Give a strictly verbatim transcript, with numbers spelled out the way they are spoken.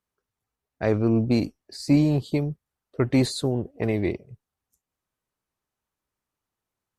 I'll be seeing him pretty soon anyway.